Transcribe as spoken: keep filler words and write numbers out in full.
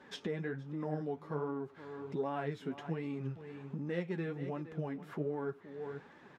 standard normal curve lies between negative one point four